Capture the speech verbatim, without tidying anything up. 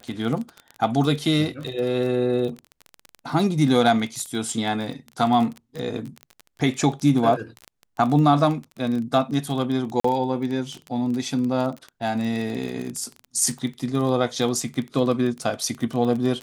ediyorum. Ha, buradaki e, hangi dili öğrenmek istiyorsun yani? Tamam, e, pek çok dil var. Evet. Ha, bunlardan yani .NET olabilir, Go olabilir. Onun dışında yani script dilleri olarak JavaScript de olabilir, TypeScript olabilir.